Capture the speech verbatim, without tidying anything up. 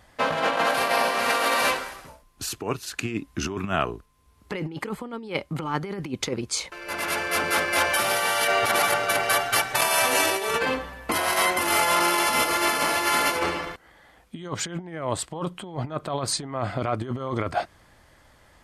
Sportski žurnal. Pred mikrofonom je Vlade Radičević. I opširnije o sportu na talasima Radio Beograda.